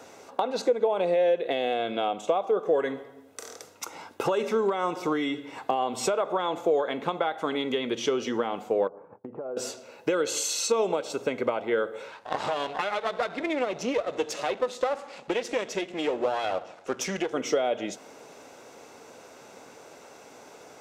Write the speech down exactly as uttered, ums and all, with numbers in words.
I'm just going to go on ahead and um, stop the recording, play through round three, um, set up round four, and come back for an in-game that shows you round four, because there is so much to think about here. Um, I, I've, I've given you an idea of the type of stuff, but it's going to take me a while for two different strategies.